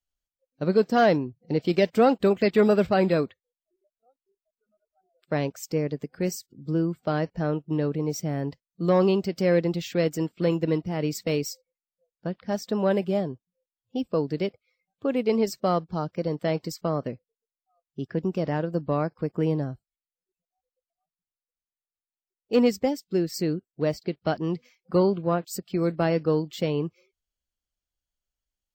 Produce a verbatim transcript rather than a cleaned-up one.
Have a good time, and if you get drunk, don't let your mother find out. Frank stared at the crisp, blue five-pound note in his hand, longing to tear it into shreds and fling them in Paddy's face. But custom won again. He folded it, put it in his fob pocket, and thanked his father. He couldn't get out of the bar quickly enough. In his best blue suit, waistcoat buttoned, gold watch secured by a gold chain,